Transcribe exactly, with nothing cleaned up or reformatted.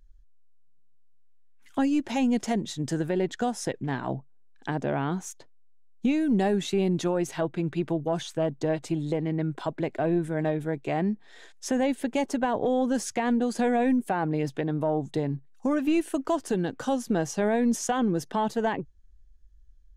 "Are you paying attention to the village gossip now?" Ada asked. "You know she enjoys helping people wash their dirty linen in public over and over again, so they forget about all the scandals her own family has been involved in. Or have you forgotten that Cosmas, her own son, was part of that